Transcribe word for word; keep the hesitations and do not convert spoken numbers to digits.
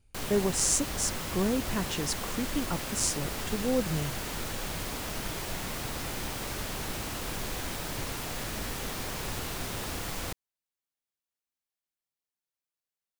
There were six grey patches creeping up the slope toward me.